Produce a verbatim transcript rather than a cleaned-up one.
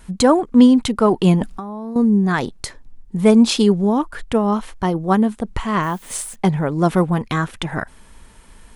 Don't mean to go in all night." Then she walked off by one of the paths, and her lover went after her.